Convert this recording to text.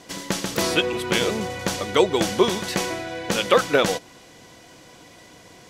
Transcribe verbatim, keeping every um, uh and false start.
a sit and spin, a go-go boot, and a dirt devil.